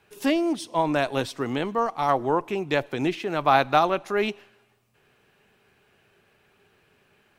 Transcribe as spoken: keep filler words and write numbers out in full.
things on that list. Remember our working definition of idolatry?